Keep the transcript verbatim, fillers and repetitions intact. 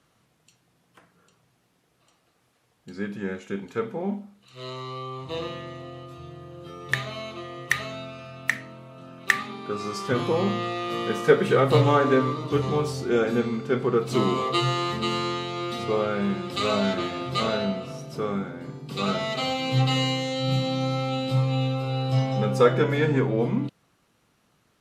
Ihr seht, hier steht ein Tempo. Das ist das Tempo. Jetzt tappe ich einfach mal in dem Rhythmus, äh, in dem Tempo dazu. zwei, drei, eins, zwei, drei. Und dann zeigt er mir hier oben,